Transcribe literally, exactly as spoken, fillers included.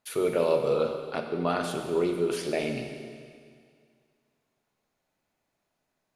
further over at the mouth of the river Slaney.